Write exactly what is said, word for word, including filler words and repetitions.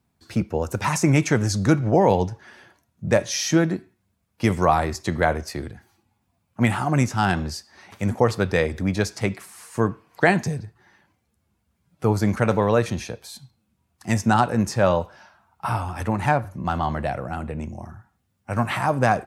people. It's the passing nature of this good world that should give rise to gratitude. I mean, how many times in the course of a day do we just take for granted those incredible relationships? And it's not until, oh, I don't have my mom or dad around anymore. I don't have that